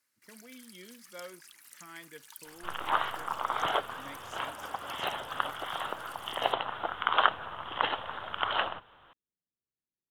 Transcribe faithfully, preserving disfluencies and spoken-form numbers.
Can we use those kind of tools to make sense of what's happening?